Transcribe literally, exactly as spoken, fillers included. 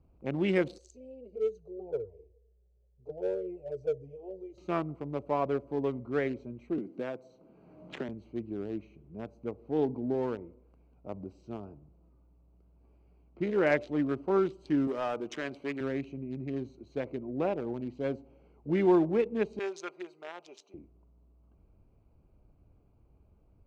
And we have seen his glory, glory as of the only Son from the Father, full of grace and truth. That's transfiguration. That's the full glory of the Son. Peter actually refers to uh, the transfiguration in his second letter when he says, we were witnesses of his majesty.